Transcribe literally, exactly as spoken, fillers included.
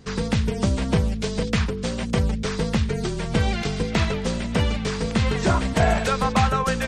Them a follow in the